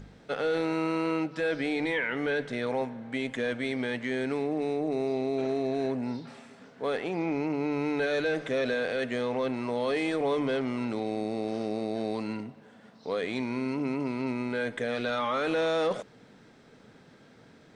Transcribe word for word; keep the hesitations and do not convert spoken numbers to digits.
أنت بنعمة ربك بمجنون وإن لك لأجرا غير ممنون وإنك لعلى